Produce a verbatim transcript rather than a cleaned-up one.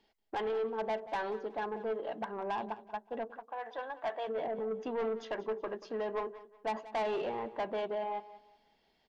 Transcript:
মানে mother tongue যেটা আমাদের বাংলা বাংলাকে রক্ষা করার জন্য তাদের জীবন উৎসর্গ করেছিল এবং রাস্তায় তাদের